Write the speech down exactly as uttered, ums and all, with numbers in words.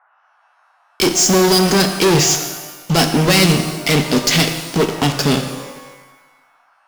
It's no longer if, but when an attack would occur.